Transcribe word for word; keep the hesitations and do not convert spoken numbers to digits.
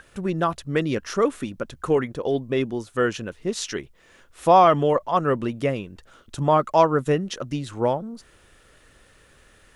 we not many a trophy, but according to old Mabel's version of history, far more honourably gained, to mark our revenge of these wrongs?